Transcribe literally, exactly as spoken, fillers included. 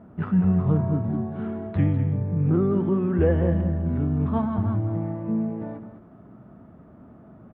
Tu me relèveras.